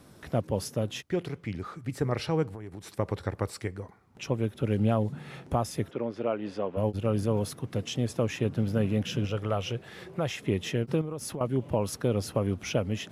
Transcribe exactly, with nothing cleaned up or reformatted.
postać. Piotr Pilch, wicemarszałek województwa podkarpackiego. Człowiek, który miał pasję, którą zrealizował, zrealizował skutecznie, stał się jednym z największych żeglarzy na świecie. Tym rozsławił Polskę, rozsławił Przemyśl.